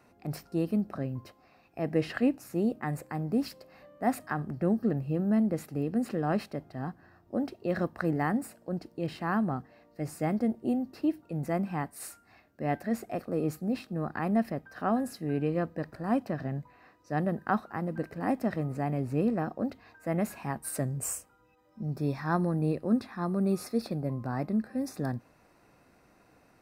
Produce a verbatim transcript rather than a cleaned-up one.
entgegenbringt. Er beschrieb sie als ein Licht, das am dunklen Himmel des Lebens leuchtete, und ihre Brillanz und ihr Charme versenden ihn tief in sein Herz. Beatrice Egli ist nicht nur eine vertrauenswürdige Begleiterin, sondern auch eine Begleiterin seiner Seele und seines Herzens. Die Harmonie und Harmonie zwischen den beiden Künstlern